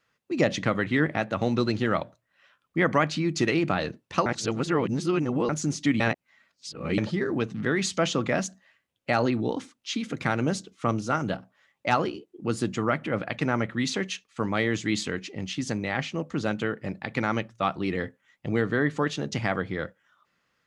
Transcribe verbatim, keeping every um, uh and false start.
We got you covered here at the Home Building Hero. We are brought to you today by Pellex in Wisconsin Studio. So I'm here with very special guest, Allie Wolf, Chief Economist from Zonda. Allie was the Director of Economic Research for Myers Research, and she's a national presenter and economic thought leader. And we're very fortunate to have her here.